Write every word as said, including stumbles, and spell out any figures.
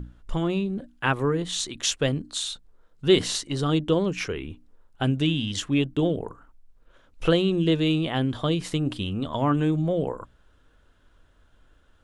Pine, avarice, expense, this is idolatry, and these we adore. Plain living and high thinking are no more.